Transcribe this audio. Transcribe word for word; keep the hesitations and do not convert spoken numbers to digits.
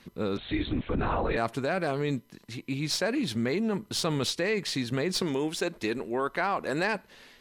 uh, season finale after that. I mean, he, he said he's made some mistakes. He's made some moves that didn't work out. And that